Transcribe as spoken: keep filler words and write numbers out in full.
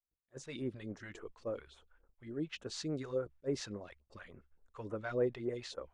As the evening drew to a close, we reached a singular basin-like plain called the Valle de Yeso.